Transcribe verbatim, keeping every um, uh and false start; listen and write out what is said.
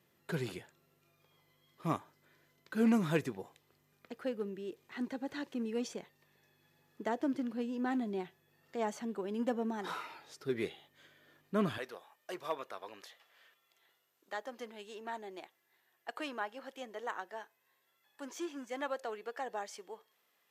ꯀꯔꯤꯒꯤ ꯍꯥ ꯀꯩꯅꯣ ꯅꯪ ꯍꯥꯏꯔꯤꯗꯨꯕꯣ ꯑꯩꯈꯣꯏꯒꯨꯝꯕꯤ ꯍꯟꯊꯕ ꯊꯥꯛꯀꯤ ꯃꯤꯑꯣꯏꯁꯦ ꯗꯥ ꯇꯣꯝꯊꯤꯟ ꯈꯣꯏꯒꯤ ꯏꯃꯥꯅꯅꯦ ꯀꯌꯥ ꯁꯪꯒ ꯑꯣꯏꯅꯤꯡꯗꯕ ꯃꯥꯜꯂꯦ ꯊꯣꯏꯕꯤ ꯅꯪꯅ ꯍꯥꯏꯗꯣ ꯑꯩ ꯚꯥꯕ ꯇꯥꯕ ꯉꯝꯗ꯭ꯔꯦ ꯗꯥ ꯇꯣꯝꯊꯤꯟ ꯈꯣꯏꯒꯤ ꯏꯃꯥꯅꯅꯦ ꯑꯩꯈꯣꯏ ꯏꯃꯥꯒꯤ ꯍꯣꯇꯦꯜꯗ ꯂꯥꯛꯑꯒ ꯄꯨꯟꯁꯤ ꯍꯤꯡꯖꯅꯕ ꯇꯧꯔꯤꯕ ꯀꯔꯕꯥꯔꯁꯤꯕꯨ